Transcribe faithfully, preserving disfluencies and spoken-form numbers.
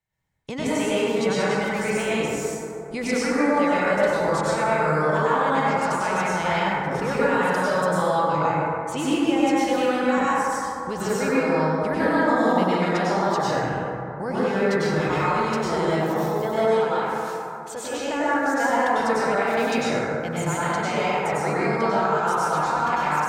In a safe, judgment-free space, your cerebral therapist or prescriber will outline a concise plan with clear milestones along the way. C D P S is healing fast. With Cerebral, you're not alone in your mental health journey. We're here to empower you to live a fulfilling life. So take that first step towards a brighter future and sign up today at cerebral dot com slash podcast.